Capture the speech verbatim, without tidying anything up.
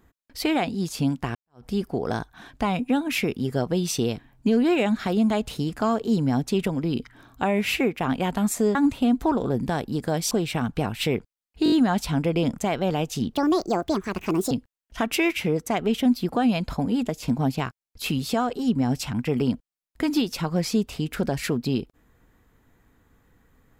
虽然疫情达到低谷了，但仍是一个威胁。纽约人还应该提高疫苗接种率，而市长亚当斯当天布鲁伦的一个会上表示，疫苗强制令在未来几周内有变化的可能性。他支持在卫生局官员同意的情况下取消疫苗强制令。根据乔克西提出的数据，